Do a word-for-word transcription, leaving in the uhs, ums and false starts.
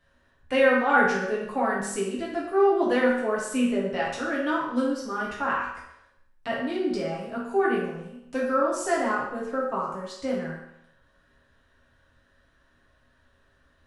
They are larger than corn seed, and the girl will therefore see them better and not lose my track. At noonday, accordingly, the girl set out with her father's dinner.